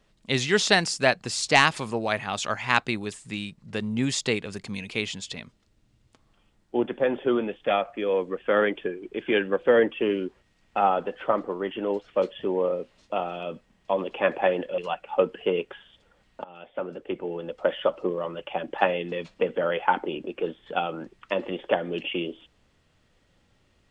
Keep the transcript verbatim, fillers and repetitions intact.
Is your sense that the staff of the White House are happy with the, the new state of the communications team? Well, it depends who in the staff you're referring to. If you're referring to uh, the Trump originals, folks who were uh, on the campaign, like Hope Hicks, uh, some of the people in the press shop who were on the campaign, they're, they're very happy because um, Anthony Scaramucci is